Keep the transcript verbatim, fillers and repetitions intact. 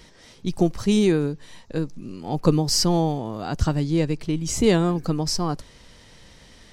y compris euh, euh, en commençant à travailler avec les lycéens, en commençant à...